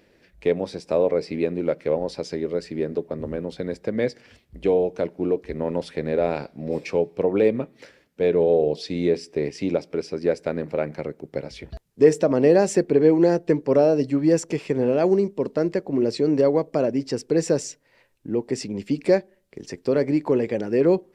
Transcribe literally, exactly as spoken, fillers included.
que hemos estado recibiendo y la que vamos a seguir recibiendo cuando menos en este mes, yo calculo que no nos genera mucho problema, pero sí, este, sí las presas ya están en franca recuperación. De esta manera se prevé una temporada de lluvias que generará una importante acumulación de agua para dichas presas, lo que significa que el sector agrícola y ganadero